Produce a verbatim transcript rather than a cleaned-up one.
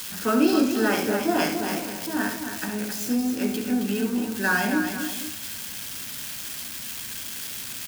For me, it's like, like that. Like, yeah, I've seen a different view of life.